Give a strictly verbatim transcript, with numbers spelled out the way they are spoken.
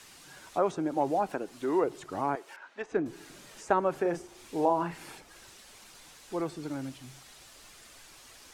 I also met my wife at it. Do it. It's great. Listen, Summerfest, life. What else was I going to mention?